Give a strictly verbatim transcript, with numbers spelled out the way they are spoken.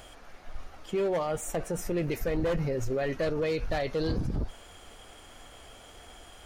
Cuevas successfully defended his welterweight title.